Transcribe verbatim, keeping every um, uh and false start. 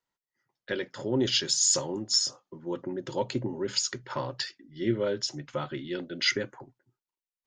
Elektronische Sounds wurden mit rockigen Riffs gepaart, jeweils mit variierenden Schwerpunkten.